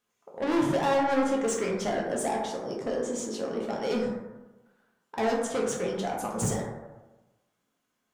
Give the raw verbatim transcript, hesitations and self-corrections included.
I'm going to take a screenshot of this actually because this is really funny. I like to take screenshots on the sim.